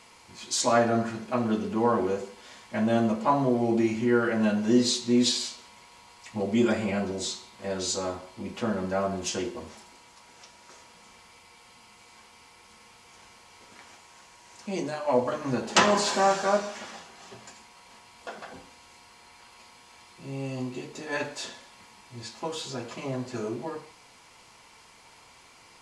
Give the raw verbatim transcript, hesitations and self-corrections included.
slide under, under the door with. And then the pommel will be here, and then these these will be the handles as uh, we turn them down and shape them. Okay, now I'll bring the tailstock up and get that as close as I can to the work